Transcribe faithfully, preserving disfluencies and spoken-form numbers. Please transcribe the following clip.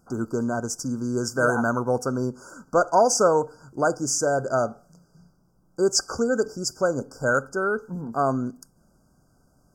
Dukin at his T V is very yeah. memorable to me. But also, like you said, uh, it's clear that he's playing a character. Mm-hmm. Um,